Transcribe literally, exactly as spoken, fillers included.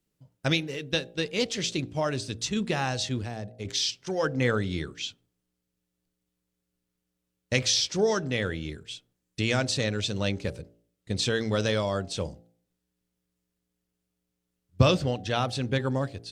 I mean, the, the interesting part is the two guys who had extraordinary years. Extraordinary years. Deion Sanders and Lane Kiffin, considering where they are and so on. Both want jobs in bigger markets.